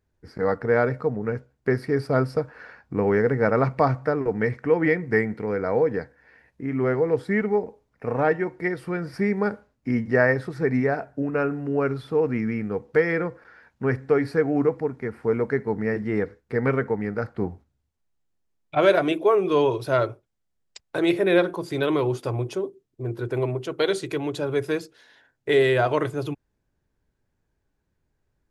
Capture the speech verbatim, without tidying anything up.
Se va a crear es como una especie de salsa. Lo voy a agregar a las pastas, lo mezclo bien dentro de la olla. Y luego lo sirvo, rayo queso encima y ya eso sería un almuerzo divino. Pero no estoy seguro porque fue lo que comí ayer. ¿Qué me recomiendas tú? A ver, a mí cuando, o sea, a mí en general cocinar me gusta mucho, me entretengo mucho, pero sí que muchas veces eh, hago recetas